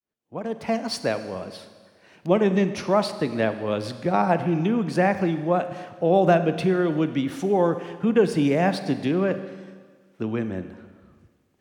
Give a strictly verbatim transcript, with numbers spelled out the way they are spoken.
What a task that was. What an entrusting that was. God, who knew exactly what all that material would be for, who does he ask to do it? The women.